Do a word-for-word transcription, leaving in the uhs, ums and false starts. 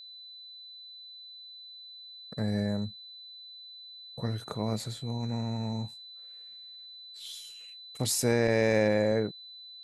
Eh, qualcosa sono... Forse